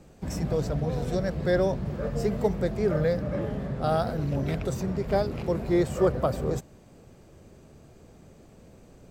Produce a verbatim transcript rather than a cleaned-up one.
Éxito de esas movilizaciones, pero sin competirle al movimiento sindical porque es su espacio.